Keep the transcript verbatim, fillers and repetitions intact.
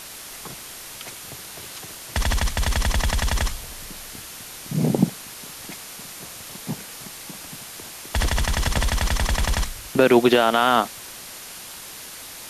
बे रुक जाना।